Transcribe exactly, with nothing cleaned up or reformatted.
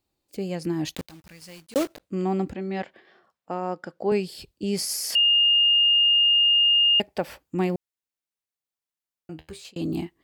Я знаю, что там произойдет, но, например, а, какой из аспектов моего допущения